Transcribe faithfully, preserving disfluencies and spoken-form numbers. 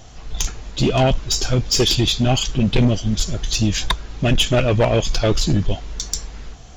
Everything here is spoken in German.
Die Art ist hauptsächlich nacht- und dämmerungsaktiv, manchmal aber auch tagsüber.